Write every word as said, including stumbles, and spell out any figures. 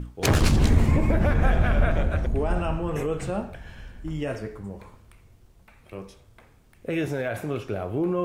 Χουάν Ραμόν Ρότσα ή Γιάτζεκ Μοχ? Ρότσα. Έχει συνεργαστεί με τον Σκλαβούνο,